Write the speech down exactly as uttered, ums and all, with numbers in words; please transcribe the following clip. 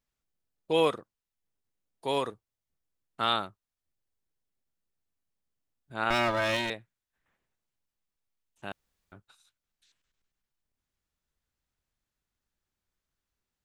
Core. Core. हाँ। हाँ भाई। हाँ।